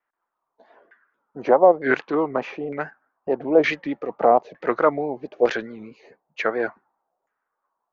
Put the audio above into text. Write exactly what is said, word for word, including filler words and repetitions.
Java Virtual Machine je důležitý pro práci programů vytvořených v Javě.